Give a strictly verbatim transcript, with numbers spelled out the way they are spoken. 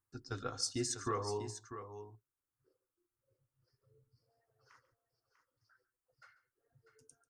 To teraz je scroll. scroll.